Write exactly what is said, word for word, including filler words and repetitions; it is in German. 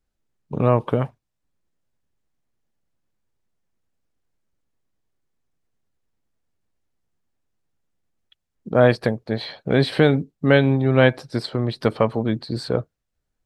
Ja, okay. Ja, ich denke nicht. Ich finde, Man United ist für mich der Favorit dieses Jahr.